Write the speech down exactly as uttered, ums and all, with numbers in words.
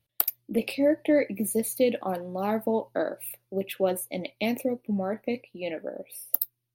The character existed on Larval Earth, which was an anthropomorphic universe.